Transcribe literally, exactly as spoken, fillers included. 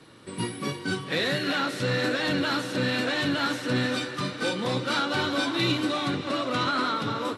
El hacer, el hacer, el hacer, como cada domingo el programa.